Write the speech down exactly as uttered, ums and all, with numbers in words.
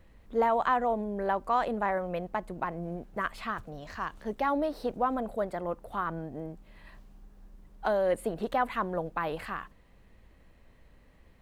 แล้วอารมณ์แล้วก็ environment ปัจจุบันณฉากนี้ค่ะคือแก้วไม่คิดว่ามันควรจะลดความเอ่อสิ่งที่แก้วทำลงไปค่ะ